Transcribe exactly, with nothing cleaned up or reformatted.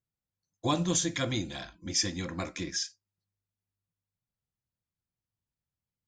¿Cuándo se camina, mi señor marqués?